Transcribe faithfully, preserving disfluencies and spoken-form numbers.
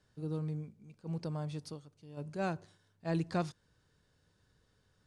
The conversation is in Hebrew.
גדול מכמות המים שצורכת קריית גת. היה לי קו